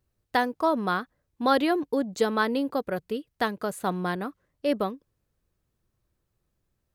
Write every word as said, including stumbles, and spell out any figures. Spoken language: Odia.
ତାଙ୍କ ମା' ମରିୟମ ଉଜ୍ ଜମାନୀଙ୍କ ପ୍ରତି ତାଙ୍କ ସମ୍ମାନ ଏବଂ